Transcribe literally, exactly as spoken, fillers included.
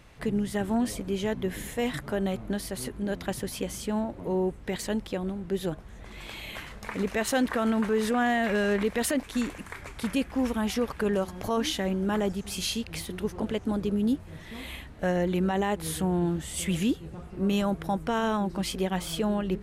Ce que nous avons, c'est déjà de faire connaître notre association aux personnes qui en ont besoin. Les personnes qui en ont besoin, euh, les personnes qui, qui découvrent un jour que leur proche a une maladie psychique se trouvent complètement démunies. Euh, les malades sont suivis, mais on ne prend pas en considération les